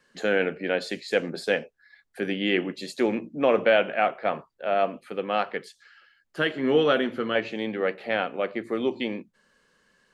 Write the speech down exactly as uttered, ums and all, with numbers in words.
return of, you know, six, seven percent for the year, which is still not a bad outcome um, for the markets. Taking all that information into account, like if we're looking